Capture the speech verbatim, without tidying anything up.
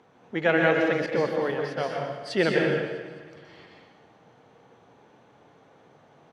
We got another thing in store for you, so see you in a bit.